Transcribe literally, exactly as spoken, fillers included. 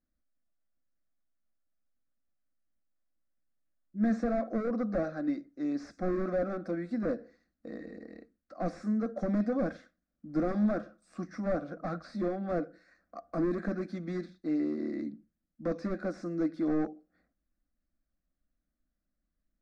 Mesela orada da hani e, spoiler vermem tabii ki de e, aslında komedi var, dram var, suç var, aksiyon var. A- Amerika'daki bir e, batı yakasındaki o